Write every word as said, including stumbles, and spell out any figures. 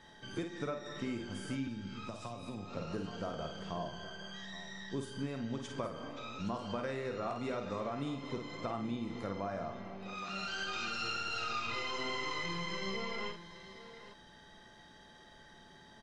फितरत के हसीन तकाज़ों का दिल दादा था। उसने मुझ पर मकबरे राबिया दौरानी को तामीर करवाया।